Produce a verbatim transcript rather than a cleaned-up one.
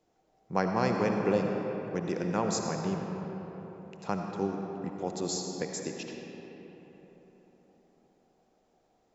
My mind went blank when they announced my name, Tan told reporters backstage.